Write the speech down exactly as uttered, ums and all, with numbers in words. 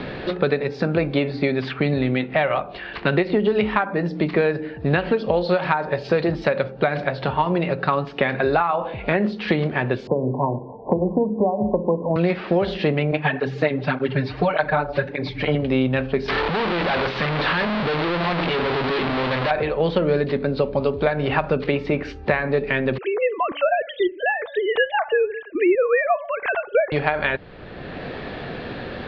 but then it simply gives you the screen limit error. Now this usually happens because Netflix also has a certain set of plans as to how many accounts can allow and stream at the same time. So if your plan supports only four streaming at the same time, which means four accounts that can stream the Netflix movies at the same time, then you will not be able to do it more than that. It also really depends upon the plan. You have the basic, standard, and the you have an